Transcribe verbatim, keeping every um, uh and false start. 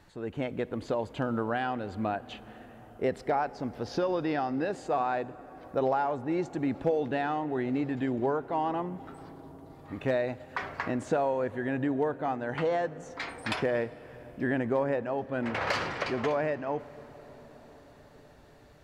so they can't get themselves turned around as much. It's got some facility on this side that allows these to be pulled down where you need to do work on them, okay? And so if you're going to do work on their heads, okay, you're going to go ahead and open, you'll go ahead and open